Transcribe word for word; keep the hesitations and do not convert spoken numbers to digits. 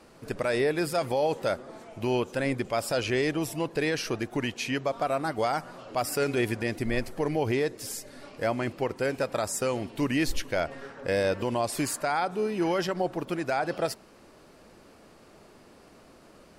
Para eles, a volta do trem de passageiros no trecho de Curitiba a Paranaguá, passando evidentemente por Morretes. É uma importante atração turística é, do nosso estado e hoje é uma oportunidade para as